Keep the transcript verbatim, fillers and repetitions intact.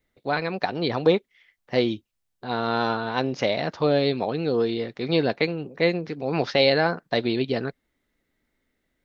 qua ngắm cảnh gì không biết, thì à, anh sẽ thuê mỗi người kiểu như là cái cái, cái mỗi một xe đó, tại vì bây giờ nó